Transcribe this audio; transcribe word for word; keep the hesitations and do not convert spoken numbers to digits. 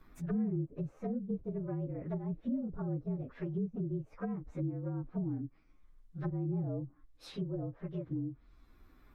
Burns is so gifted a writer that I feel apologetic for using these scraps in their raw form, but I know she will forgive me.